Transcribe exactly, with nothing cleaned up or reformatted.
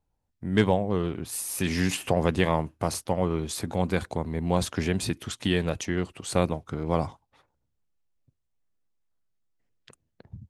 Mais bon, euh, c'est juste, on va dire, un passe-temps euh, secondaire, quoi. Mais moi, ce que j'aime, c'est tout ce qui est nature, tout ça. Donc, euh, voilà.